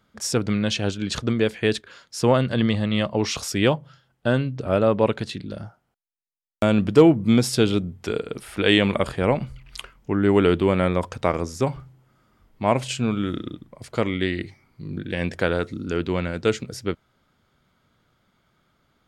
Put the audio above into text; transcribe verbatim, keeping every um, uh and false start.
تستافد منها شي حاجه اللي تخدم بها في حياتك سواء المهنيه او الشخصيه. اند على بركه الله نبداو بما استجد في الايام الاخيره واللي هو العدوان على قطاع غزه. ما عرفت شنو الافكار اللي اللي عندك على هذا العدوان هذا، شنو الاسباب؟